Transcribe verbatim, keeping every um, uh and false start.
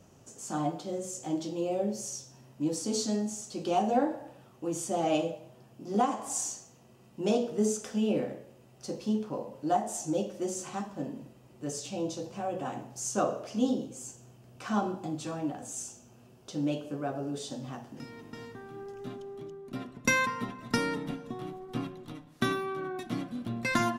scientists, engineers, musicians together, we say, let's make this clear to people. Let's make this happen, this change of paradigm. So please come and join us to make the revolution happen.